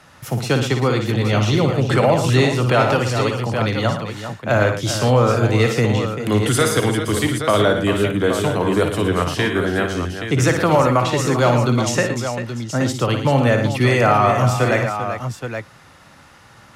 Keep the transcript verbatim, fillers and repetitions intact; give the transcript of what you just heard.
fonctionne chez vous avec de l'énergie, on concurrence des opérateurs historiques qu'on connaît bien, euh, qui sont euh, E D F et Engie. Donc tout ça, c'est rendu possible par la dérégulation, par l'ouverture du marché de l'énergie. Exactement, le marché s'est ouvert en deux mille sept. Hein, historiquement, on est habitué à un seul acteur.